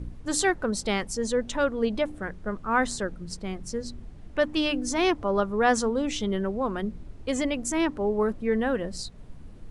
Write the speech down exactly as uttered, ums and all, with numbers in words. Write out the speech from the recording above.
The circumstances are totally different from our circumstances, but the example of resolution in a woman is an example worth your notice.